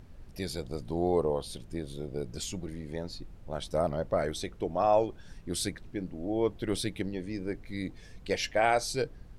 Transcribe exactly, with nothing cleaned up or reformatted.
certeza da dor ou a certeza da, da sobrevivência, lá está, não é? Pá, eu sei que estou mal, eu sei que dependo do outro, eu sei que a minha vida que, que é escassa,